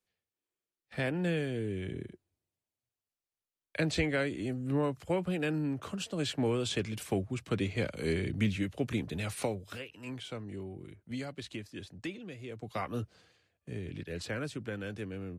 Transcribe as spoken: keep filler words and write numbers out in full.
Han, øh, han tænker, vi må prøve på en eller anden kunstnerisk måde at sætte lidt fokus på det her øh, miljøproblem, den her forurening, som jo øh, vi har beskæftiget os en del med her i programmet. Øh, lidt alternativt blandt andet, det med, at man